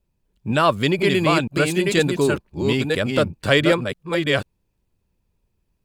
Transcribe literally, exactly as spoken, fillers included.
నా వినికిడిని ప్రశ్నించేందుకు మీకెంత ధైర్యం?